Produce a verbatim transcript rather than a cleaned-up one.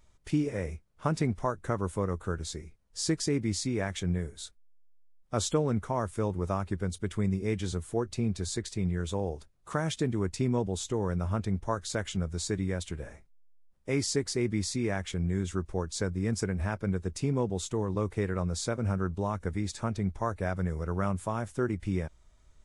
P A, Hunting Park cover photo courtesy, six A B C Action News. A stolen car filled with occupants between the ages of fourteen to sixteen years old, crashed into a T-Mobile store in the Hunting Park section of the city yesterday. A six A B C Action News report said the incident happened at the T-Mobile store located on the seven hundred block of East Hunting Park Avenue at around five thirty p m